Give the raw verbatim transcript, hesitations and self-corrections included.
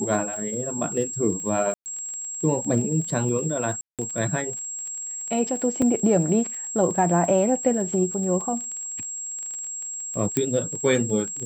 củ gà là ấy là bạn nên thử, và chung là bánh tráng nướng Đà Lạt một cái hay. Ê, cho tôi xin địa điểm đi. Lẩu gà lá é là tên là gì, có nhớ không? Ờ, tự nhiên tôi quên rồi.